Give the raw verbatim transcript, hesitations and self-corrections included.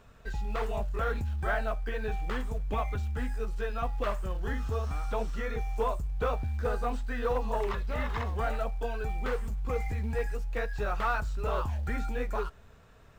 You know I'm flirty, riding up in this wiggle, bumping speakers and I'm puffing reefer. Don't get it fucked up, cause I'm still holding eagle. Run up on this whip, you pussy niggas catch a hot slug. These niggas